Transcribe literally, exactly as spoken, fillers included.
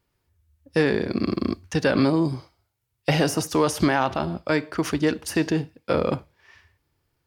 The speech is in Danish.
Øhm, det der med at have så store smerter og ikke kunne få hjælp til det, og